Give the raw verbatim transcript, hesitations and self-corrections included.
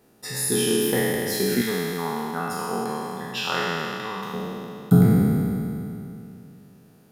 Fans für viele Millionen ganz Europa entscheiden.